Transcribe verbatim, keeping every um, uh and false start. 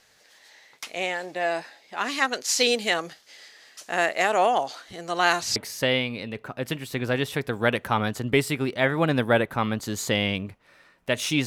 And uh, I haven't seen him uh, at all in the last... Like saying in the... It's interesting because I just checked the Reddit comments, and basically everyone in the Reddit comments is saying that she's